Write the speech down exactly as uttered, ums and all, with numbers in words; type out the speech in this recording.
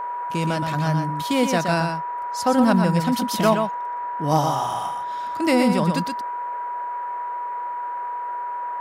에만 당한 피해자가 서른한 명에 삼십칠억? 와. 근데 이제 언뜻